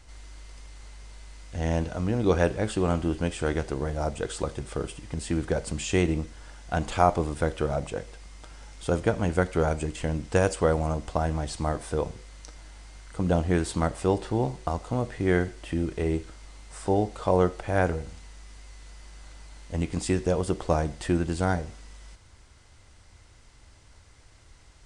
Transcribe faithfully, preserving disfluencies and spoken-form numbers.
And I'm going to go ahead, actually what I'm going to do is make sure I got the right object selected first. You can see we've got some shading on top of a vector object. So I've got my vector object here, and that's where I want to apply my Smart Fill. Come down here to the Smart Fill tool. I'll come up here to a full color pattern. And you can see that that was applied to the design.